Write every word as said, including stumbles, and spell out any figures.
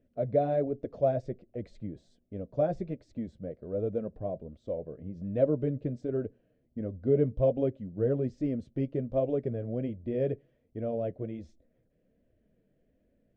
a guy with the classic excuse, you know, classic excuse maker rather than a problem solver. He's never been considered, you know, good in public. You rarely see him speak in public. And then when he did, you know, like when he's